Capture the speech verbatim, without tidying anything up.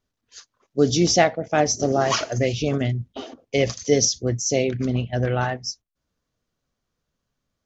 Would you sacrifice the life of a human if this would save many other lives?